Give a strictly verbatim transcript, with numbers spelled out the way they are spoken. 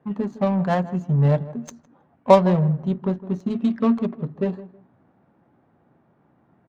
Estos son gases inertes o de un tipo específico que protege.